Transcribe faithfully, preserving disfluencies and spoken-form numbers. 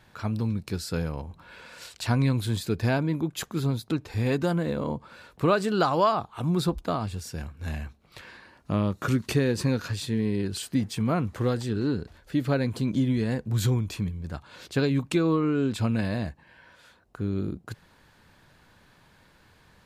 감동 느꼈어요. 장영순 씨도 대한민국 축구 선수들 대단해요. 브라질 나와 안 무섭다 하셨어요. 네. 어, 그렇게 생각하실 수도 있지만 브라질 피파 랭킹 일 위의 무서운 팀입니다. 제가 육 개월 전에 그, 그